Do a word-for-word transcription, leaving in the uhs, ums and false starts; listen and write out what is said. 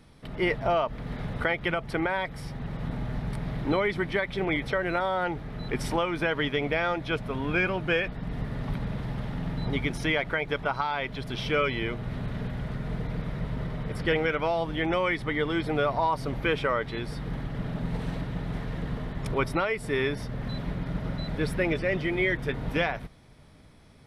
it up. Crank it up to max. Noise rejection, when you turn it on, it slows everything down just a little bit. You can see I cranked up to high just to show you. It's getting rid of all your noise, but you're losing the awesome fish arches. What's nice is this thing is engineered to death.